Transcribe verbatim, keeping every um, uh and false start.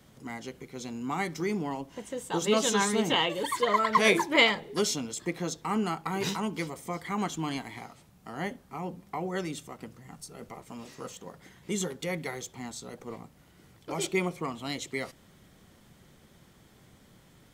magic, because in my dream world, it's his Salvation no Army thing. Tag is still on hey, his pants. Listen, it's because I'm not. I, I don't give a fuck how much money I have. All right, I'll I'll wear these fucking pants that I bought from the thrift store. These are dead guys' pants that I put on. Watch okay. Game of Thrones on H B O.